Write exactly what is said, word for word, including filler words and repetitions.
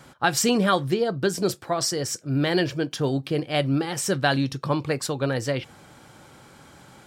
I've seen how their business process management tool can add massive value to complex organizations.